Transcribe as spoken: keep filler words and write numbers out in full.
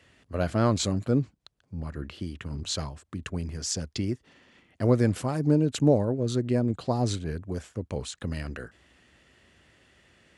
"But I found something," muttered he to himself between his set teeth, and within five minutes more was again closeted with the post commander.